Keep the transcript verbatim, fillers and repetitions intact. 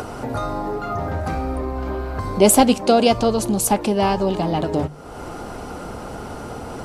De esa victoria a todos nos ha quedado el galardón.